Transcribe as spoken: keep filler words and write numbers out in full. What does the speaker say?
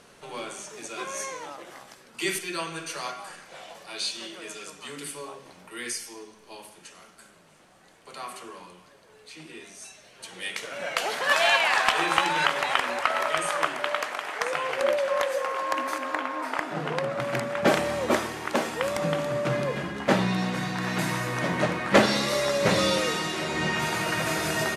Was, is as gifted on the track as she is as beautiful and graceful off the track. But after all, she is Jamaican. Ladies and gentlemen, our guest speaker, Simon Richards.